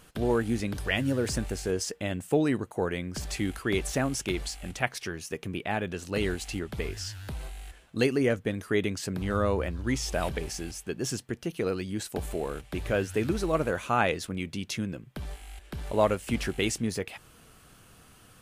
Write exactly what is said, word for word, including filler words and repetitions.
Blore using granular synthesis and Foley recordings to create soundscapes and textures that can be added as layers to your bass. Lately I've been creating some Neuro and Reese style basses that this is particularly useful for because they lose a lot of their highs when you detune them. A lot of future bass music